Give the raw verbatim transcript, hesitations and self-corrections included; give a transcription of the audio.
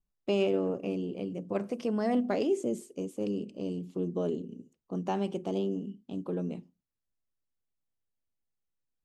pero el, el deporte que mueve el país es, es el, el fútbol. Contame qué tal en, en Colombia.